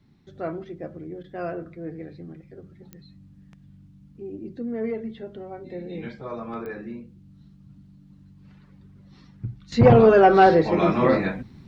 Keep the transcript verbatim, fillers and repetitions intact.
Toda música, porque yo estaba, lo que iba a decir así, me ligero por ese. Y, y tú me habías dicho otro antes de... ¿Y no estaba la madre allí? Sí, algo de la madre. O sí, la novia.